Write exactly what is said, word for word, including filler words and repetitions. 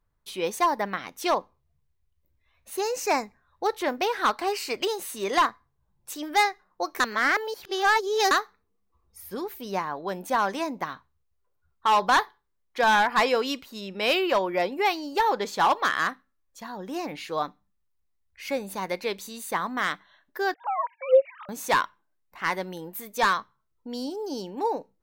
学校的马厩。先生，我准备好开始练习了，请问我可妈咪表演啊？苏菲亚问教练道。好吧，这儿还有一匹没有人愿意要的小马，教练说。剩下的这匹小马个头小，它的名字叫迷你木。